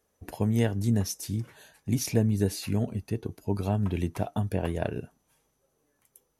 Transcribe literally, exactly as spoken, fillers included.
Sous la première dynastie, l'islamisation était au programme de l'État impérial.